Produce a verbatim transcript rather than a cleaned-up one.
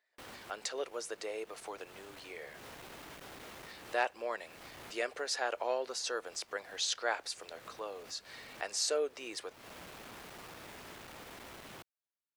until it was the day before the new year. That morning, the Empress had all the servants bring her scraps from their clothes, and sewed these with